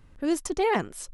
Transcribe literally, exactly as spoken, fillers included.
who is to dance.